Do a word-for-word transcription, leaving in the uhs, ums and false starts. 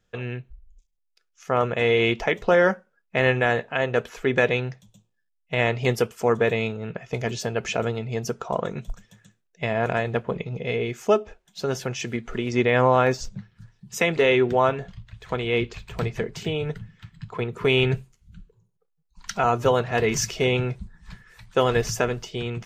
from a tight player, and then I end up three betting, and he ends up four betting, and I think I just end up shoving, and he ends up calling, and I end up winning a flip. So this one should be pretty easy to analyze. Same day, one, twenty-eight, twenty thirteen, queen, queen. Uh, villain had ace king. Villain is seventeen,